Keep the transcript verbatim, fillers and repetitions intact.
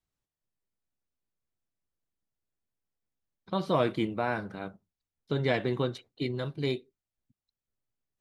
ข้าวซอยกินบ้างครับส่วนใหญ่เป็นคนชอบกินน้ำพริก